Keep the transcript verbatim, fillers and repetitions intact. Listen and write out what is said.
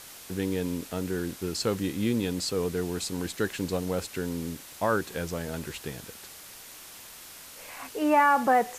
living in under the Soviet Union, so there were some restrictions on Western art, as I understand it. Yeah, but